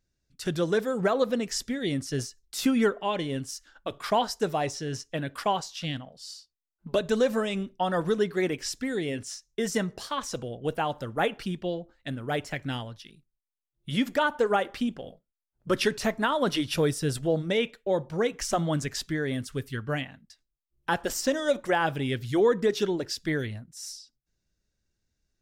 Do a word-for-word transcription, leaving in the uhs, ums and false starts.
to deliver relevant experiences to your audience across devices and across channels. But delivering on a really great experience is impossible without the right people and the right technology. You've got the right people, but your technology choices will make or break someone's experience with your brand. At the center of gravity of your digital experience